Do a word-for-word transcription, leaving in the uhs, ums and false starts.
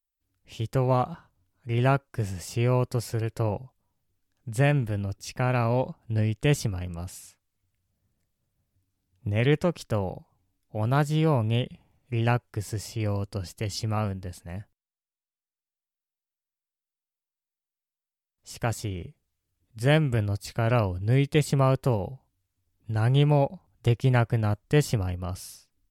人はリラックスしようとすると、全部の力を抜いてしまいます。寝るときと同じようにリラックスしようとしてしまうんですね。しかし、全部の力を抜いてしまうと、何もできなくなってしまいます。